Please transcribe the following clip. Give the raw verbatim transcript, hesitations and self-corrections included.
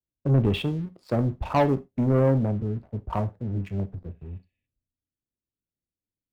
In addition, some Politburo members hold Politan regional positions.